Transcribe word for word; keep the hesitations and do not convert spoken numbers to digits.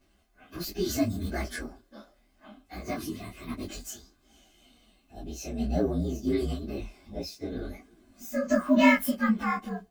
Pospíš za nimi, Barču. A zavři vrátka na pečecí. Aby se mi neunízdili někde ve stodole. Jsou to chudáci, pan táto.